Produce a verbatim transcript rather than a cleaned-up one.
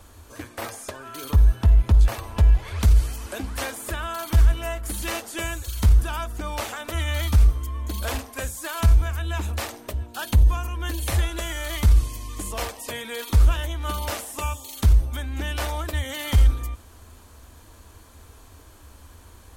انت سامع لك سجن دافع وحنين، انت سامع لحظ اكبر من سنين، صوتي للخيمة وصل من الونين.